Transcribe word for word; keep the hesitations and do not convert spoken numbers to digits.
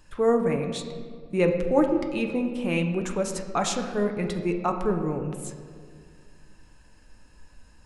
'Twere arranged. The important evening came which was to usher her into the upper rooms.